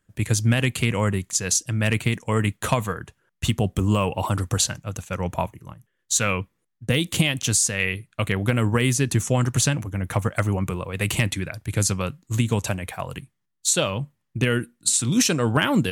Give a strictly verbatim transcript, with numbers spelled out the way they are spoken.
because Medicaid already exists and Medicaid already covered people below one hundred percent of the federal poverty line. So they can't just say, okay, we're going to raise it to four hundred percent. We're going to cover everyone below it. They can't do that because of a legal technicality. So their solution around